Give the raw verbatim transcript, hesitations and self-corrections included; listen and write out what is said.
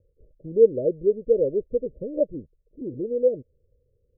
স্কুলের লাইব্রেরিটার অবস্থা তো সাংঘাতিক, কি এলোমেলো।